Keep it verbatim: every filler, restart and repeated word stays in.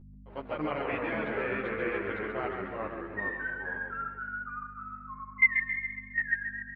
Contar maravillas de este festival.